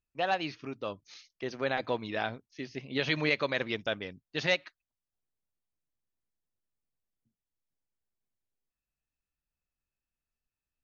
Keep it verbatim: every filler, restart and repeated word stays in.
ya la disfruto, que es buena comida. Sí, sí. Yo soy muy de comer bien también. Yo sé,